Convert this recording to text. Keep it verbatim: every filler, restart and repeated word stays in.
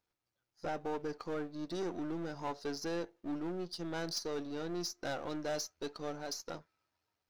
و با بکارگیری علوم حافظه، علومی که من سالیانی است در آن دست به کار هستم.